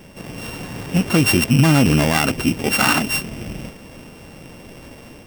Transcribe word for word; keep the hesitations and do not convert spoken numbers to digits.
That place is mud in a lot of people's eyes.